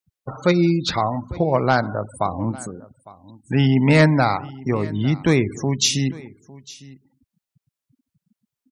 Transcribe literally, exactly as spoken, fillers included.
非常破烂的房子，里面呢有一对夫妻。